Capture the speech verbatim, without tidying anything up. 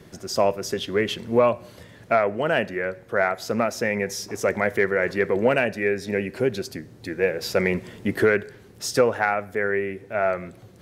to solve a situation? Well, uh, one idea, perhaps, I'm not saying it's, it's like my favorite idea, but one idea is, you know, you could just do, do this. I mean, you could still have very, um,